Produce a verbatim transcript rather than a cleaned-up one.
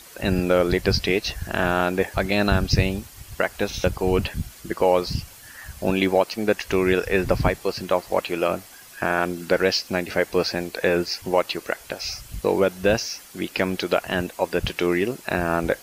in the later stage. And again, I'm saying practice the code, because only watching the tutorial is the five percent of what you learn, and the rest ninety-five percent is what you practice. So with this, we come to the end of the tutorial, and